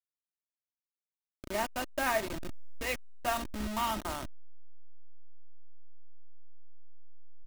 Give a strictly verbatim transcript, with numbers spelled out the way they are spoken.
Янатарин, Сектамана,